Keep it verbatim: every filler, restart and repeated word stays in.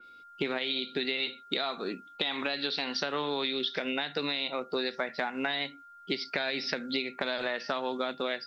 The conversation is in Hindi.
कि भाई तुझे या कैमरा जो सेंसर हो वो यूज करना है तुम्हें, और तुझे पहचानना है कि इसका इस सब्जी का कलर ऐसा होगा तो ऐसा